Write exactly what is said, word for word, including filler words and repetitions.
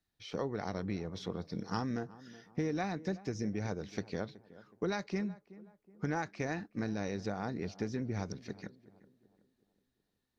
الشعوب العربية بصورة عامة هي لا تلتزم بهذا الفكر، ولكن هناك من لا يزال يلتزم بهذا الفكر.